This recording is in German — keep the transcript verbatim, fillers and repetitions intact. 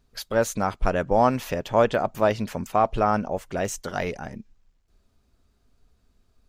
Express nach Paderborn fährt heute abweichend vom Fahrplan auf Gleis drei ein.